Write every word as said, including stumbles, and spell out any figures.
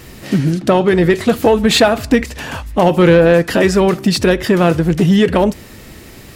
Mhm, da bin ich wirklich voll beschäftigt, aber äh, keine Sorge, die Strecke werden wir hier ganz